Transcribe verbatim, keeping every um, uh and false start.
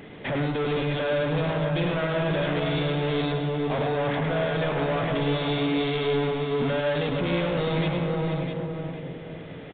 الحمد لله رب العالمين الرحمن الرحيم مالك يوم